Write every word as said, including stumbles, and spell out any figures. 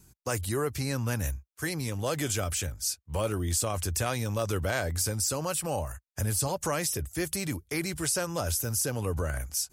like European linen, premium luggage options, buttery soft Italian leather bags, and so much more. And it's all priced at fifty to eighty percent less than similar brands.